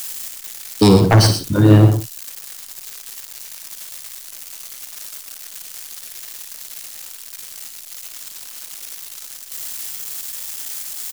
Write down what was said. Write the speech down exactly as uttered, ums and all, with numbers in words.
Sì, assolutamente.